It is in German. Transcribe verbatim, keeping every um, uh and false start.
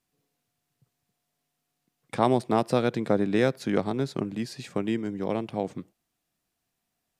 kam aus Nazareth in Galiläa zu Johannes und ließ sich von ihm im Jordan taufen.